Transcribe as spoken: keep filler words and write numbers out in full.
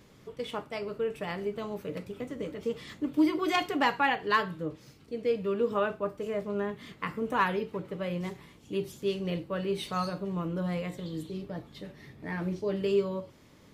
প্রত্যেক সপ্তাহে একবার করে ট্রায়াল দিতাম, ও এটা ঠিক আছে তো, এটা ঠিক, মানে পুজো পুজো একটা ব্যাপার লাগতো। কিন্তু এই ডলু হওয়ার পর থেকে এখন আর, এখন তো আরই পড়তে পারি না, লিপস্টিক নেল পলিশ সব এখন বন্ধ হয়ে গেছে, বুঝতেই পারছো। আমি পড়লেই ও